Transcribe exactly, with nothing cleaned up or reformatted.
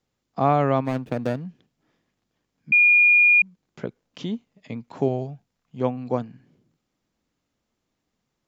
R Ramachandran, Preccy and Koh Yong Guan.